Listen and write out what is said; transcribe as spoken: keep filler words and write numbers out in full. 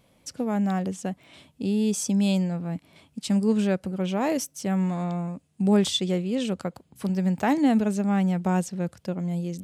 анализа и семейного. И чем глубже я погружаюсь, тем больше я вижу, как фундаментальное образование, базовое, которое у меня есть,